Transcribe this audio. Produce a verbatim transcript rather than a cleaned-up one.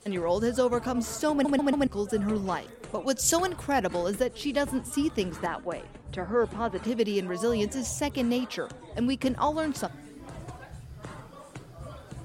seven-year-old has overcome so many obstacles in her life. But what's so incredible is that she doesn't see things that way. To her, positivity and resilience is second nature, and we can all learn something.